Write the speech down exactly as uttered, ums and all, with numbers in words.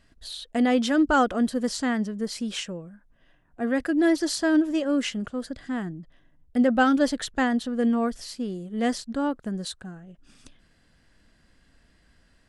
and I jump out onto the sands of the seashore. I recognize the sound of the ocean close at hand, and the boundless expanse of the North Sea, less dark than the sky.